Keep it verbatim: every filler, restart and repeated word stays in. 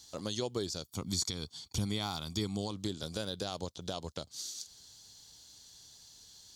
Man jobbar ju så här, vi ska premiären, det är målbilden, den är där borta, där borta.